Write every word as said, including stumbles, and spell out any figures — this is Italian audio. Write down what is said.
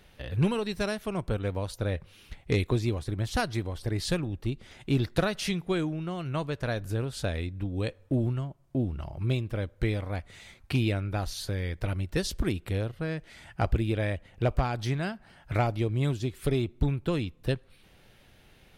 Eh, numero di telefono per le vostre eh, così i vostri messaggi, i vostri saluti, il tre cinque uno nove tre zero sei due uno uno, mentre per chi andasse tramite Spreaker eh, aprire la pagina radio music free punto it